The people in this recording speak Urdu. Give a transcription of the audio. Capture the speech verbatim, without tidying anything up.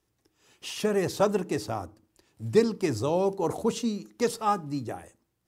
شرح صدر کے ساتھ، دل کے ذوق اور خوشی کے ساتھ دی جائے۔